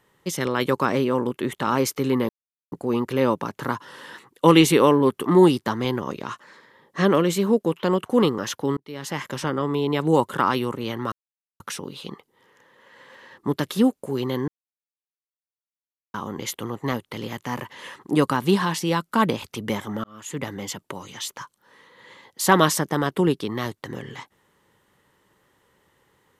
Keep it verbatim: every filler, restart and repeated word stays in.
Naisella, joka ei ollut yhtä aistillinen kuin Kleopatra, olisi ollut muita menoja. Hän olisi hukuttanut kuningaskuntia sähkösanomiin ja vuokra-ajurien maksuihin. Mutta kiukkuinen onnistunut näyttelijätär, joka vihasi ja kadehti Bermaa sydämensä pohjasta. Samassa tämä tulikin näyttämölle.